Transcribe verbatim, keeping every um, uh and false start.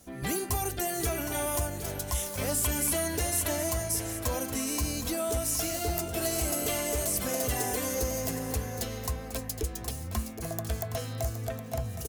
No importa el dolor, estés donde estés, por ti yo siempre esperaré.